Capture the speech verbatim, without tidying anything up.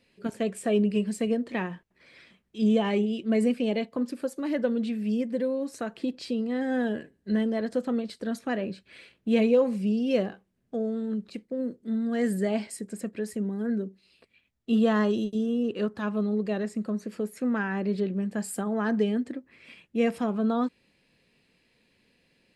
consegue sair, ninguém consegue entrar. E aí, mas enfim, era como se fosse uma redoma de vidro, só que tinha, né, não era totalmente transparente. E aí eu via um, tipo, um, um exército se aproximando, e aí eu tava num lugar assim, como se fosse uma área de alimentação lá dentro, e aí eu falava, nossa,